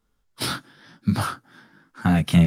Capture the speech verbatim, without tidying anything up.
I can't